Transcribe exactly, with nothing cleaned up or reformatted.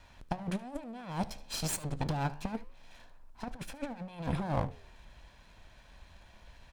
"I'd rather not," she said to the doctor. "I prefer to remain at home."